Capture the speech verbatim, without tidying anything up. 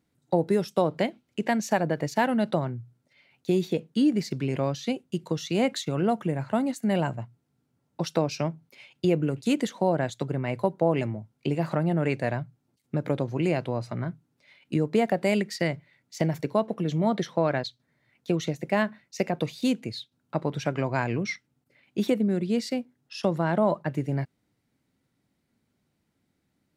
ο οποίος τότε ήταν σαράντα τεσσάρων ετών και είχε ήδη συμπληρώσει είκοσι έξι ολόκληρα χρόνια στην Ελλάδα. Ωστόσο, η εμπλοκή της χώρας στον Κρημαϊκό πόλεμο λίγα χρόνια νωρίτερα, με πρωτοβουλία του Όθωνα, η οποία κατέληξε σε ναυτικό αποκλεισμό της χώρας και ουσιαστικά σε κατοχή της από τους Αγγλογάλους, είχε δημιουργήσει σοβαρό αντιδυναμισμό